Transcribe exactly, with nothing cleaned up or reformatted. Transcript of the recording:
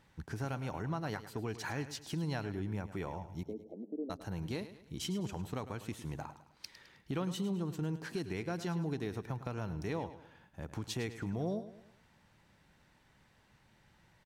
그 사람이 얼마나 약속을 잘 지키느냐를 의미하고요. 이걸 점수로 나타낸 게 이 신용점수라고 할 수 있습니다. 이런 신용점수는 크게 네 가지 항목에 대해서 평가를 하는데요. 부채 규모,